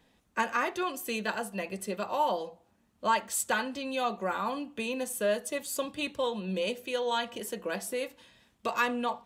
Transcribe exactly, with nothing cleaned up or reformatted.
And I don't see that as negative at all. Like, standing your ground, being assertive. Some people may feel like it's aggressive, but I'm not